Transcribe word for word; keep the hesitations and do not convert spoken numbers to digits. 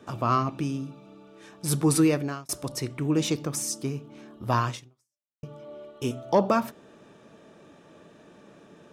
a vábí, zbuzuje v nás pocit důležitosti, vážnosti i obav